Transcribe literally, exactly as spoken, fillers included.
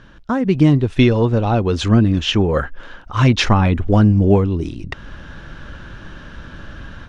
I began to feel that I was running ashore. I tried one more lead.